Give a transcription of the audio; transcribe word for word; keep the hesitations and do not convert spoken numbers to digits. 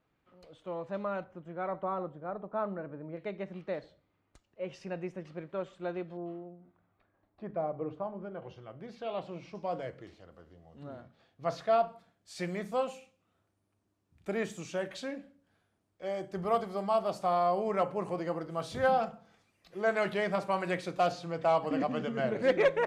στο θέμα το τσιγάρο από το άλλο τσιγάρο το κάνουν, ρε παιδί μου, γιατί και αθλητές. Έχεις συναντήσει τέτοιες περιπτώσεις δηλαδή που. Κοίτα, μπροστά μου δεν έχω συναντήσει, αλλά στο σου πάντα υπήρχε, ρε παιδί μου. Ναι. Βασικά, συνήθως, τρεις στους έξι, ε, την πρώτη εβδομάδα στα ούρα που έρχονται για προετοιμασία, λένε: «Οκ, okay, θα σπάμε για εξετάσεις μετά από δεκαπέντε μέρες».